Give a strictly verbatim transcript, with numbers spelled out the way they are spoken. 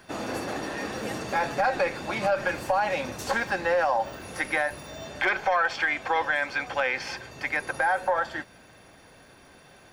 At Epic, we have been fighting tooth and nail to get good forestry programs in place, to get the bad forestry